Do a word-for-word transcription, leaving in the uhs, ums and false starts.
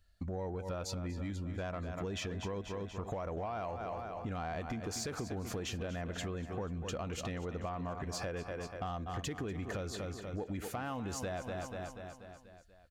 more with uh, some of these views we've had on inflation and growth for quite a while. You know, I think the cyclical inflation dynamic is really important to understand where the bond market is headed, um, particularly because what we found is that